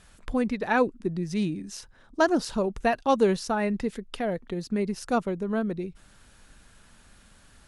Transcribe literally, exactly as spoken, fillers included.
pointed out the disease. Let us hope that other scientific characters may discover the remedy.